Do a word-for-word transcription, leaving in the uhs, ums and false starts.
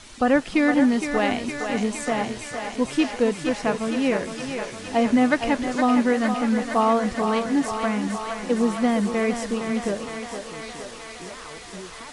Butter cured in this way, it is said, will keep good for several years. I have never kept it longer than from the fall until late in the spring. It was then very sweet and good.